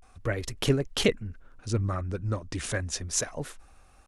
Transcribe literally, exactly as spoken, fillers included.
Brave to kill a kitten as a man that not defends himself.